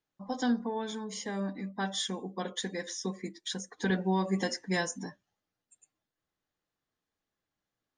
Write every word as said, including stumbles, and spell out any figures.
A potem położył się i patrzył uporczywie w sufit, przez który było widać gwiazdy.